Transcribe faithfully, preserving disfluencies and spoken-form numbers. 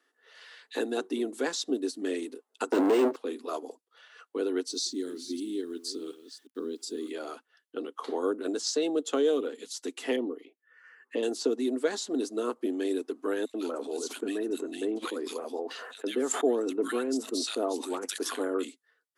and that the investment is made at the nameplate level, whether it's a C R V or it's a or it's a uh, an Accord, and the same with Toyota. It's the Camry, and so the investment is not being made at the brand level; it's been made at the nameplate level, and therefore the brands themselves lack the clarity